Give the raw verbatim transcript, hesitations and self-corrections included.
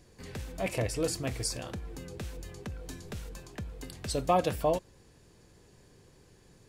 Okay, so let's make a sound. So by default,